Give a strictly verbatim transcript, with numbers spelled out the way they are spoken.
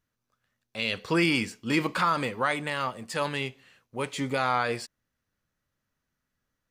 And please leave a comment right now and tell me what you guys